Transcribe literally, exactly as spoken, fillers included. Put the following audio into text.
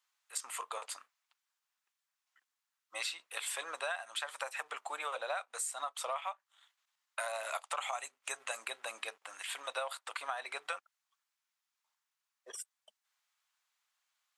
اسمه فورجاتن. ماشي. الفيلم ده انا مش عارف انت هتحب الكوري ولا لا، بس انا بصراحه اقترحه عليك جدا جدا جدا. الفيلم ده واخد تقييم عالي جدا.